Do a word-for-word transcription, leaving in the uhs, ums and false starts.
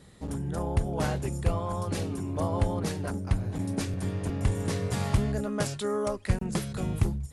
Know why they're gone in the morning. I'm gonna master all kinds of kung fu.